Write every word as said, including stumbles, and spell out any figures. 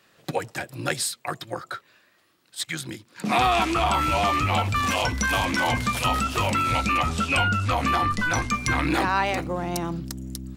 Boy, that nice artwork. Excuse me. Nom, nom, nom, nom, nom, nom, nom, nom, nom, nom, nom, nom, nom, nom, nom, nom. Diagram.